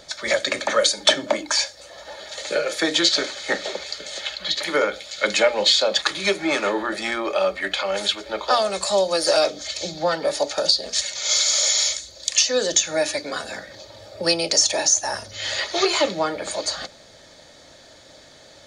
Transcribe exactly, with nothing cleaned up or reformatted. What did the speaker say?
We have to get the press in two weeks. Uh, Faye, just to, here, just to give a, a general sense, could you give me an overview of your times with Nicole? Oh, Nicole was a wonderful person. She was a terrific mother. We need to stress that. We had wonderful times.